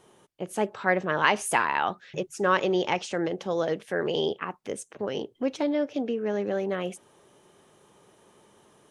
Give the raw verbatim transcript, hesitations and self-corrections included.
it's like part of my lifestyle. It's not any extra mental load for me at this point, which I know can be really, really nice.